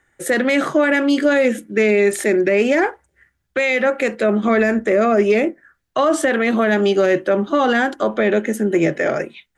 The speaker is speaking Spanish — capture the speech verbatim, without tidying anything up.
ser mejor amigo de, de Zendaya, pero que Tom Holland te odie, o ser mejor amigo de Tom Holland, o pero que Zendaya te odie.